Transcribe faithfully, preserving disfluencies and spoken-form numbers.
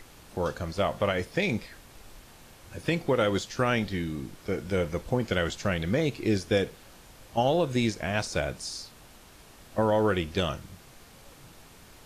before it comes out. But I think, I think what I was trying to, the, the, the point that I was trying to make is that all of these assets are already done.